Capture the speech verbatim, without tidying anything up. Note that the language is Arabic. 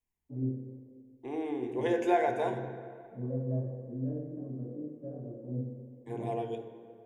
أيوة. امم وهي اتلغت ها؟ ولا الناس كانوا فاكرين الشارع ده كوم. يا نهار ابيض.